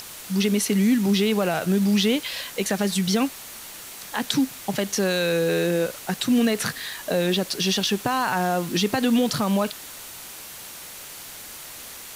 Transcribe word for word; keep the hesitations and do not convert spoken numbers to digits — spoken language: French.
bouger mes cellules, bouger, voilà, me bouger et que ça fasse du bien à tout, en fait, euh, à tout mon être. Euh, je cherche pas à... J'ai pas de montre, hein, moi.